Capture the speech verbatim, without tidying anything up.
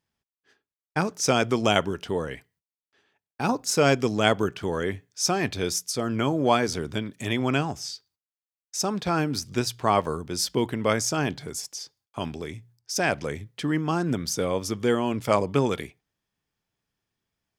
Outside the laboratory. Outside the laboratory, scientists are no wiser than anyone else. Sometimes this proverb is spoken by scientists, humbly, sadly, to remind themselves of their own fallibility.